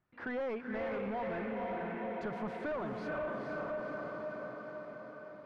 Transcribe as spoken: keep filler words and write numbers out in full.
create man and woman to fulfill himself.